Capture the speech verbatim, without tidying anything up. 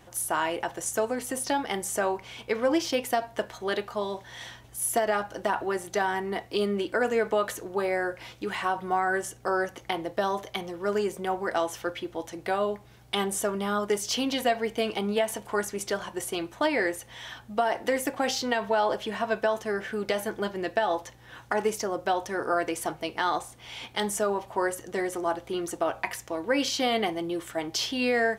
side of the solar system, and so it really shakes up the political setup that was done in the earlier books, where you have Mars, Earth, and the belt, and there really is nowhere else for people to go. And so now this changes everything, and yes, of course, we still have the same players, but there's the question of, well, if you have a belter who doesn't live in the belt, are they still a belter or are they something else? And so, of course, there's a lot of themes about exploration and the new frontier,